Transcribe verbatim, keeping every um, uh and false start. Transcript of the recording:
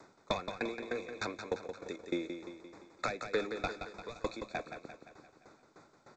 ก่อนหน้านี้ไม่ทำทำปกติดีใครจะไปรู้ล่ะว่าเขาคิดแบบนั้น